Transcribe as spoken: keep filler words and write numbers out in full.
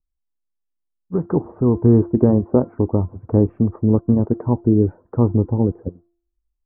Rick also appears to gain sexual gratification from looking at a copy of "Cosmopolitan".